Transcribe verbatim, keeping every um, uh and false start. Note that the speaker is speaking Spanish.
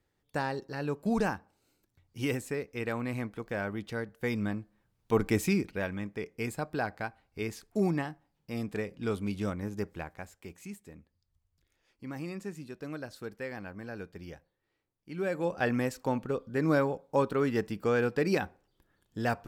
tal la locura. Y ese era un ejemplo que da Richard Feynman, porque sí, realmente esa placa es una entre los millones de placas que existen. Imagínense si yo tengo la suerte de ganarme la lotería y luego al mes compro de nuevo otro billetico de lotería. La